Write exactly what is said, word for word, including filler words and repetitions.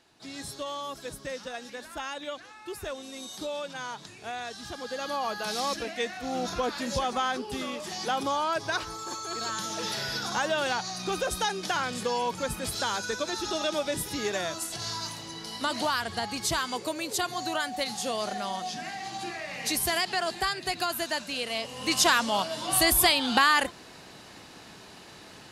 Visto, festeggia l'anniversario, tu sei un'icona eh, diciamo della moda, no? Perché tu porti un po' avanti la moda. Grazie. Allora, cosa sta andando quest'estate? Come ci dovremo vestire? Ma guarda, diciamo, cominciamo durante il giorno. Ci sarebbero tante cose da dire. Diciamo, se sei in barca,